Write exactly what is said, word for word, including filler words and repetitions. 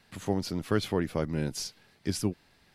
performance in the first forty-five minutes is the